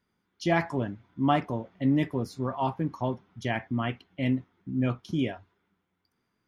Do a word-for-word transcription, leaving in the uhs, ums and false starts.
Jacqueline, Michael, and Nicholas were often called Jack, Mike, and Milkia.